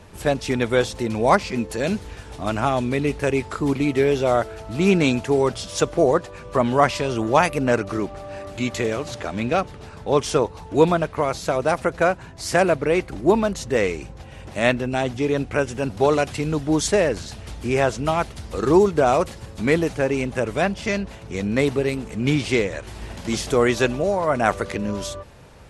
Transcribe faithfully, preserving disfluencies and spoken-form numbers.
Defense University in Washington on how military coup leaders are leaning towards support from Russia's Wagner Group. Details coming up. Also, women across South Africa celebrate Women's Day. And the Nigerian President Bola Tinubu says he has not ruled out military intervention in neighboring Niger. These stories and more on Africa News